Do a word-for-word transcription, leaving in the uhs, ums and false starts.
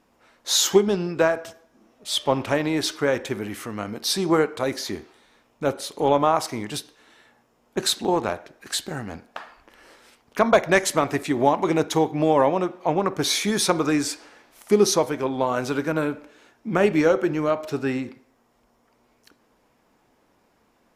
Swim in that spontaneous creativity for a moment. See where it takes you. That's all I'm asking you. Just explore that. Experiment. Come back next month if you want. We're going to talk more. I want to, I want to pursue some of these philosophical lines that are going to maybe open you up to the